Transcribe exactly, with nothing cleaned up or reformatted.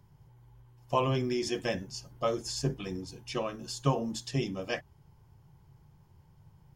Following these events, both siblings join Storm's team of X-Men.